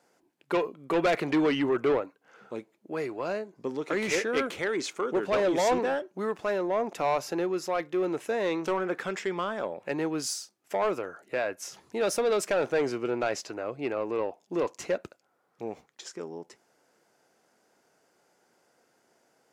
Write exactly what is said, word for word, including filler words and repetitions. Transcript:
Go go back and do what you were doing. Like, wait, what? But look, Are you ca- sure? It carries further. We're playing Don't you long, see that? We were playing long toss, and it was like doing the thing. Throwing it a country mile. And it was farther. Yeah, it's, you know, some of those kind of things have been nice to know. You know, a little little tip. Mm, just get a little tip.